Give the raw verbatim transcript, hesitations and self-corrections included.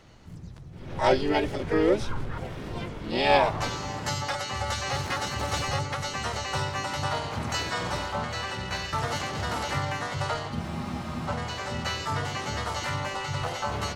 Are you ready for the cruise? Yeah.